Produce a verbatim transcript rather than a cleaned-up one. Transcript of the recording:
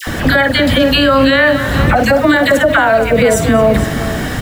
गर्दन ठेंगी होंगे और देखो मैं कैसे पागल के भेस में हूँ।